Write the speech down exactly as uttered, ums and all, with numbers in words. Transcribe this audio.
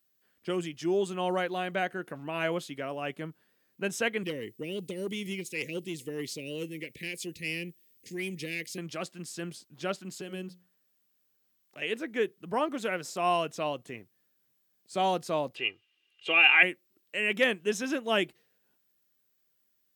Josie Jewell's an all-right linebacker. Come from Iowa, so you got to like him. Then secondary, Ronald Darby, if he can stay healthy, is very solid. Then you got Pat Surtain, Kareem Jackson, Justin Sims, Justin Simmons. Like, it's a good – the Broncos have a solid, solid team. Solid, solid team. So I, I – and again, this isn't like